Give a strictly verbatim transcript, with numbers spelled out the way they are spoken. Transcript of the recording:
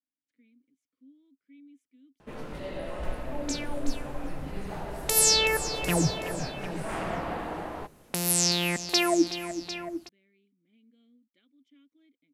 Cream is cool, creamy scoops. Berry, mango, double chocolate, and